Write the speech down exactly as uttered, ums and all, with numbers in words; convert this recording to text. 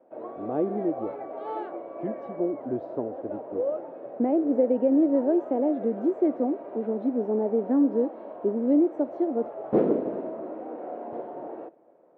Maëlle Immédiat. Cultivons le sens de l'écoute. Maëlle, vous avez gagné The Voice à l'âge de dix-sept ans. Aujourd'hui, vous en avez vingt-deux et vous venez de sortir votre...